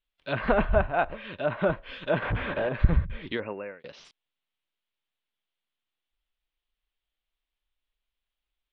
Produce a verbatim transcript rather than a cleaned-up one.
You're hilarious.